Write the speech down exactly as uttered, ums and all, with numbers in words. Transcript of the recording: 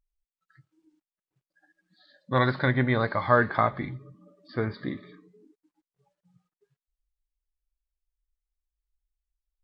Well, it's going to give me like a hard copy, so to speak.